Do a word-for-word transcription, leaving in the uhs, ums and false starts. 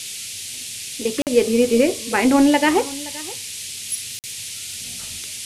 देखिए ये धीरे धीरे बाइंड होने लगा है।